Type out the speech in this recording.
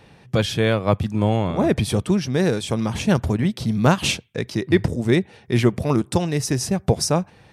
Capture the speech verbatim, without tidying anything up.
pas cher, rapidement. Ouais, et puis surtout, je mets sur le marché un produit qui marche, qui est éprouvé, et je prends le temps nécessaire pour ça.